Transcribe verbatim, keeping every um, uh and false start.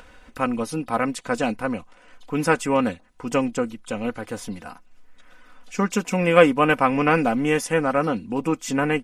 한 것은 바람직하지 않다며 군사 지원에 부정적 입장을 밝혔습니다. 숄츠 총리가 이번에 방문한 남미의 세 나라는 모두 지난해